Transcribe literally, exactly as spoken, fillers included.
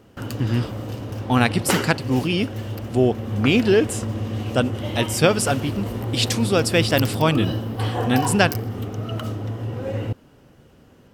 Mhm. Und da gibt es eine Kategorie, wo Mädels dann als Service anbieten, ich tue so, als wäre ich deine Freundin. Und dann sind da